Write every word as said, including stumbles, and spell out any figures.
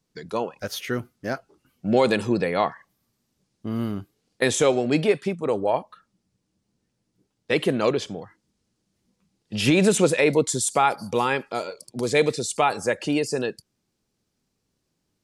they're going. That's true. Yeah. More than who they are. Mm. And so when we get people to walk, they can notice more. Jesus was able to spot blind, uh, was able to spot Zacchaeus in a